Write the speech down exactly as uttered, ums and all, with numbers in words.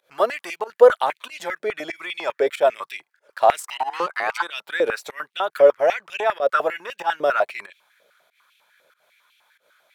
મને ટેબલ પર આટલી ઝડપી ડિલિવરીની અપેક્ષા નહોતી, ખાસ કરીને આજે રાત્રે રેસ્ટોરન્ટના ખળભળાટભર્યા વાતાવરણને ધ્યાનમાં રાખીને.